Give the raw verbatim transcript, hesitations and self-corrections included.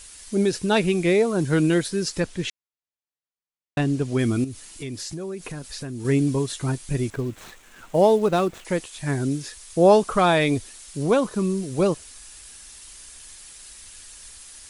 when Miss Nightingale and her nurses stepped ashore in a land of women in snowy caps and rainbow-striped petticoats, all with outstretched hands, all crying, "Welcome, welcome."